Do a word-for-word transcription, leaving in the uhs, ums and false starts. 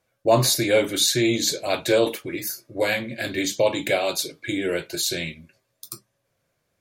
Once the Overseers are dealt with, Wang and his bodyguards appear at the scene.